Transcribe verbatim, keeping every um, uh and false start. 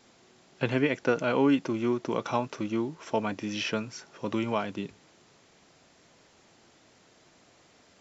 and having acted I owe IT to you to account to you for my decisions for doing what I did